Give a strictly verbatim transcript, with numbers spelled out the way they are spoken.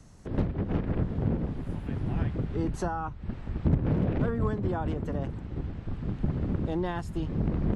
It's uh, very windy out here today and nasty.